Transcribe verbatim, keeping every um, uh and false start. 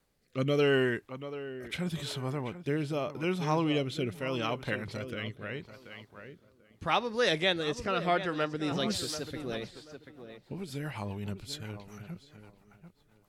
Another, another. I'm trying to think of some other one. There's a there's a Halloween episode of Fairly Odd Parents, I think, right? I think, right? Probably. Again, it's kind of hard to remember these like specifically. What was their Halloween episode?